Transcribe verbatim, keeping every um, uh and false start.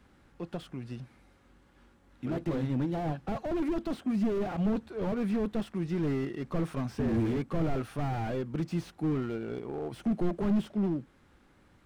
Autosclusi. Il a on a vu Autosclusi à Mont, on a vu Autosclusi l'école française, l'école Alpha, British School, school qu'on connaît school